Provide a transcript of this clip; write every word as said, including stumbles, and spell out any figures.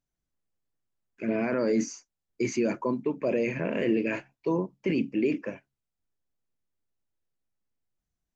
Claro, es, y si vas con tu pareja, el gasto triplica.